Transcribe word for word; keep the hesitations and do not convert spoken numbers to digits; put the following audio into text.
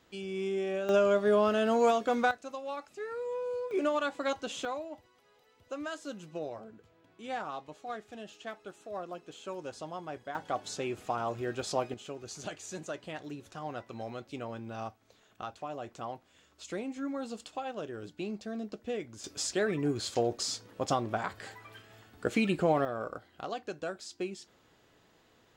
Hello everyone and welcome back to the walkthrough! You know what I forgot to show? The message board! Yeah, before I finish chapter four I'd like to show this. I'm on my backup save file here just so I can show this, like, since I can't leave town at the moment, you know, in uh, uh, Twilight Town. Strange rumors of Twilighters being turned into pigs. Scary news, folks. What's on the back? Graffiti corner! I like the dark space